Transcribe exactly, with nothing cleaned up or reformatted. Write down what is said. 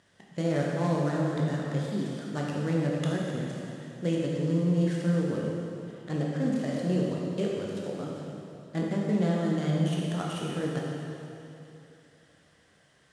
There, all round about the heath, like a ring of darkness, lay the gloomy fir-wood, and the princess knew what it was full of, and every now and then she thought she heard the